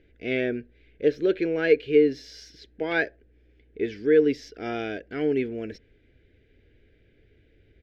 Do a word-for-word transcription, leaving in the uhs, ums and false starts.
And it's looking like his spot is really, uh, I don't even want to